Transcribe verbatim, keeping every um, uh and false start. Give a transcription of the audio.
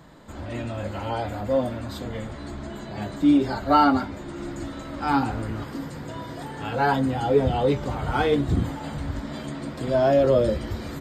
Ayan o, nakain na ito. Nasukin. Hati, harana. Ah, ano. Haranya, awing-awing pangalain. Kaya aero eh.